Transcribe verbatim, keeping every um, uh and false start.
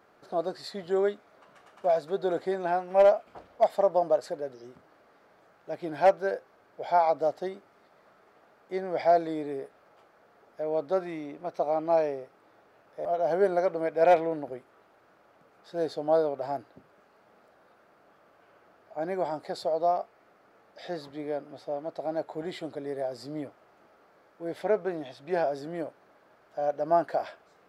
dadka dadka sii joogay wax isbedelo keen lahaan mara wax fara badan baa iska dhaadhiciyay laakiin hadda waxaa caddaatay in waxaa la yiri wadadii mataqaanaa habeen laga dhumay dherer loo noqoy siday Soomaalida dhahaan aniga waxaan ka socdaa xisbigan mataqaanaa coalition ka la yiraahdo Azimio way fara badan xisbiyaha Azimio dhamaan ka ah